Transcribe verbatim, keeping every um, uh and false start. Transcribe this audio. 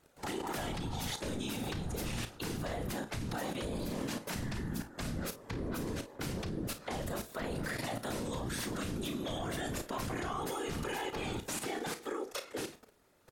Притворись, что не видишь, и в это поверь. Это фейк, это ложь, быть не может. Попробуй проверь все на пруд.